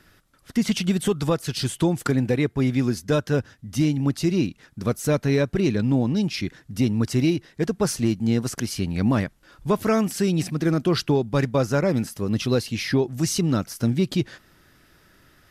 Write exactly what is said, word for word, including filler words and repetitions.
В тысяча девятьсот двадцать шестом в календаре появилась дата «День матерей» – двадцатое апреля, но нынче День матерей – это последнее воскресенье мая. Во Франции, несмотря на то, что борьба за равенство началась еще в восемнадцатом веке,